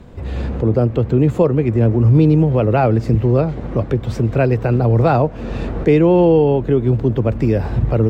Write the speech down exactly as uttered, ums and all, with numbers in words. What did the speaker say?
Por lo tanto, este uniforme, que tiene algunos mínimos valorables, sin duda, los aspectos centrales están abordados, pero creo que es un punto de partida para lo